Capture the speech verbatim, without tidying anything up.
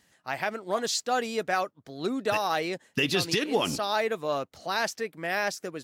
I haven't run a study about blue dye. They just on the did one inside of a plastic mask that was